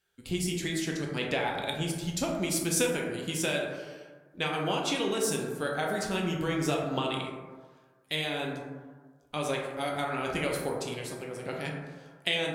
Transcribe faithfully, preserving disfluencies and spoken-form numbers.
Casey treats church with my dad, and he, he took me specifically. He said, now I want you to listen for every time he brings up money. And I was like, I, I don't know, I think I was fourteen or something. I was like, okay. And